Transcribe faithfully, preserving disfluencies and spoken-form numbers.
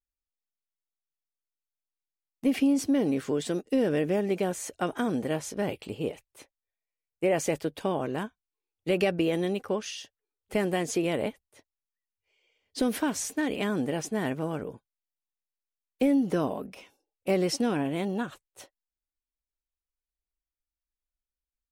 Det finns människor som överväldigas av andras verklighet. Deras sätt att tala, lägga benen i kors, tända en cigarett. Som fastnar i andras närvaro. En dag, eller snarare en natt,